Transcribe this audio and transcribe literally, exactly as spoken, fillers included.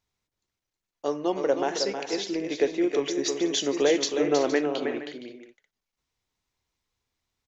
El nombre màssic és l'indicatiu dels distints nucleids d'un element químic.